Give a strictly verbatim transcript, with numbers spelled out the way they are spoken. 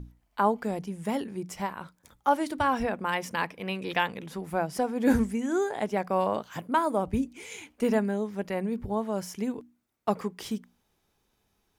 afgøre de valg, vi tager. Og hvis du bare har hørt mig snakke en enkelt gang eller to før, så vil du vide, at jeg går ret meget op i det der med, hvordan vi bruger vores liv, og kunne kigge